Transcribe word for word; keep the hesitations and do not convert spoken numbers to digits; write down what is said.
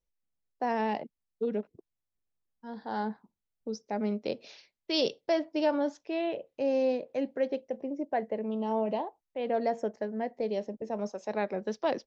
Está duro. Ajá, justamente. Sí, pues digamos que eh, el proyecto principal termina ahora, pero las otras materias empezamos a cerrarlas después,